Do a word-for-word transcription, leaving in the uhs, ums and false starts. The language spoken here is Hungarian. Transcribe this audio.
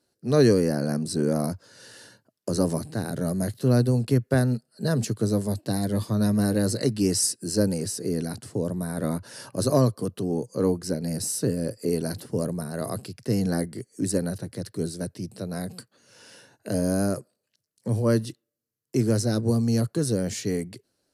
Nagyon jellemző a, az Avatarra, meg tulajdonképpen nem csak az Avatarra, hanem erre az egész zenész életformára, az alkotó rockzenész életformára, akik tényleg üzeneteket közvetítenek, hogy igazából mi a közönség